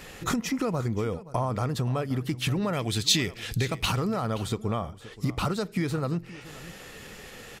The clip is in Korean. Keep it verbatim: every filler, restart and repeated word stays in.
큰 충격을 받은 거예요. 아, 나는 정말 이렇게 기록만 하고 있었지 내가 발언을 안 하고 있었구나. 이 바로잡기 위해서 나는